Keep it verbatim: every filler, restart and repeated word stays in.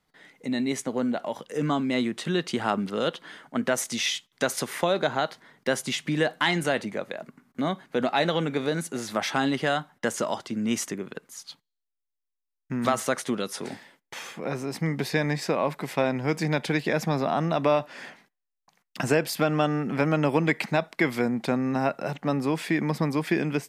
in der nächsten Runde auch immer mehr Utility haben wird und dass die, das zur Folge hat, dass die Spiele einseitiger werden. Ne? Wenn du eine Runde gewinnst, ist es wahrscheinlicher, dass du auch die nächste gewinnst. Hm. Was sagst du dazu? Also ist mir bisher nicht so aufgefallen. Hört sich natürlich erstmal so an, aber selbst wenn man, wenn man eine Runde knapp gewinnt, dann hat man so viel, muss man so viel investieren